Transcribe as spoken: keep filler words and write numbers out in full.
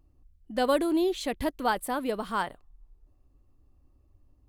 दवडूनि शठत्वाचा व्यवहार।